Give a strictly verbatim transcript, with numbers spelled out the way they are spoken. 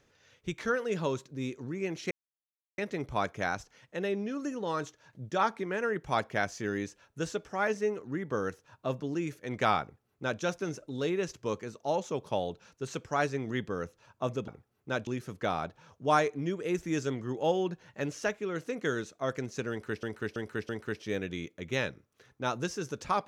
He currently hosts the Re-Enchanting podcast and a newly launched documentary podcast series, The Surprising Rebirth of Belief in God. Now, Justin's latest book is also called The Surprising Rebirth of the Not Belief of God, Why New Atheism Grew Old and Secular Thinkers Are Considering Christian, Christian, Christian Christianity Again. Now, this is the topic